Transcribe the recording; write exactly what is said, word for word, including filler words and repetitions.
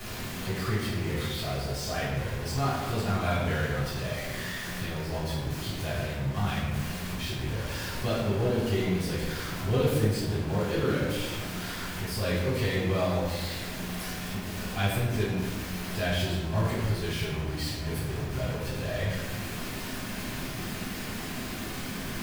it creeps me to exercise that side of it. It's not, it doesn't have that barrier today. You know, as long as we keep that in mind, we should be there. But the what if game is like, what if things have been more iterative? It's like, okay, well, I think that Dash's market position will be significantly better today.